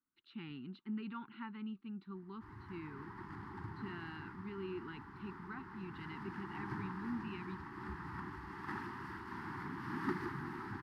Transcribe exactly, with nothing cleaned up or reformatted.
change, and they don't have anything to look to to really like take refuge in it, because every movie, every